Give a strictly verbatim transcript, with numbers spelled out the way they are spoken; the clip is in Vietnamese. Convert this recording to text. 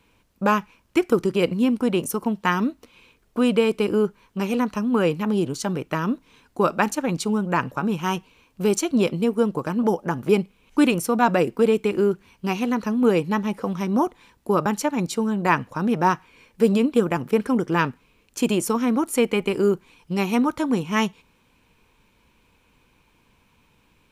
ba. Tiếp tục thực hiện nghiêm quy định số không tám quy đê tê u ngày hai mươi lăm tháng mười năm hai nghìn không trăm mười tám của Ban Chấp hành Trung ương Đảng khóa mười hai về trách nhiệm nêu gương của cán bộ đảng viên, quy định số ba mươi bảy quy đê tê u ngày hai mươi lăm tháng mười năm hai nghìn không trăm hai mươi mốt của Ban Chấp hành Trung ương Đảng khóa mười ba về những điều đảng viên không được làm, chỉ thị số hai mươi mốt xê tê tê u ngày hai mươi mốt tháng mười hai